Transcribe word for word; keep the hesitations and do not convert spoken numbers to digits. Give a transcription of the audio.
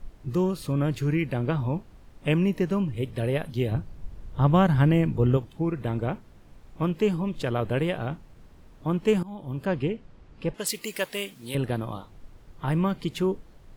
ᱫᱚ ᱥᱚᱱᱟᱡᱷᱩᱨᱤ ᱰᱟᱸᱜᱟ ᱦᱚᱸ ᱮᱢᱱᱤ ᱛᱮᱫᱚᱢ ᱦᱮᱡ ᱫᱟᱲᱮᱭᱟᱜ ᱜᱮᱭᱟ, ᱟᱵᱟᱨ ᱦᱟᱱᱮ ᱵᱚᱞᱞᱚᱵᱷᱯᱩᱨ ᱰᱟᱸᱜᱟ ᱚᱱᱛᱮ ᱦᱚᱸᱢ ᱪᱟᱞᱟᱣ ᱫᱟᱲᱮᱭᱟᱜᱼᱟ, ᱚᱱᱛᱮ ᱦᱚᱸ ᱚᱱᱠᱟᱜᱮ ᱠᱮᱯᱟᱥᱤᱴᱤ ᱠᱟᱛᱮ ᱧᱮᱞ ᱜᱟᱱᱚᱜᱼᱟ᱾ ᱟᱭᱢᱟ ᱠᱤᱪᱷᱩ